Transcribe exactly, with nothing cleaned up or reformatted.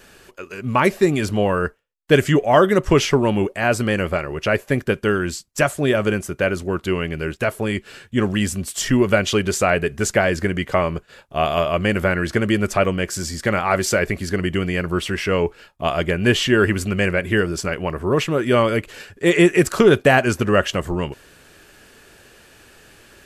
My thing is more that if you are going to push Hiromu as a main eventer, which I think that there's definitely evidence that that is worth doing, and there's definitely, you know, reasons to eventually decide that this guy is going to become uh, a main eventer. He's going to be in the title mixes. He's going to, obviously, I think he's going to be doing the anniversary show uh, again this year. He was in the main event here of this night one of Hiroshima. You know, like it, it's clear that that is the direction of Hiromu.